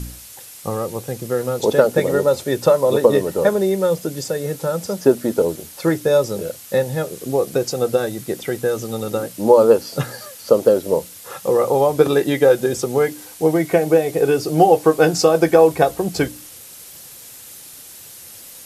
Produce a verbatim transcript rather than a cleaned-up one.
All right, well, thank you very much. Well, Jack, thank, thank you very much for your time. I'll no let you. How many emails did you say you had to answer? Still three thousand. three thousand? Yeah. And how? What? That's in a day? You'd get three thousand in a day? More or less. Sometimes more. All right, well, I better let you go do some work. When we came back, it is more from inside the Gold Cup from two.